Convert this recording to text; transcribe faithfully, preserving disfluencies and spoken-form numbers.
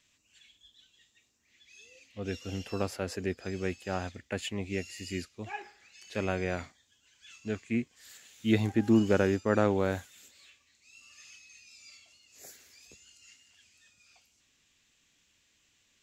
और देखो इसने थोड़ा सा ऐसे देखा कि भाई क्या है, पर टच नहीं किया किसी चीज़ को, चला गया। जबकि यहीं पे दूध वगैरह भी पड़ा हुआ है।